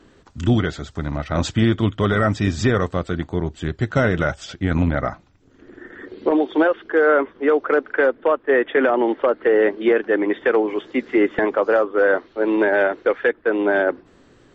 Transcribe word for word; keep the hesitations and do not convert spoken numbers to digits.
dure, să spunem așa, în spiritul toleranței zero față de corupție, pe care le-ați enumera? Vă mulțumesc. Eu cred că toate cele anunțate ieri de Ministerul Justiției se încadrează în, perfect în